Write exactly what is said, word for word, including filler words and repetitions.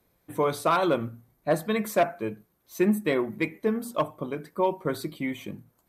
for asylum has been accepted since they are victims of political persecution.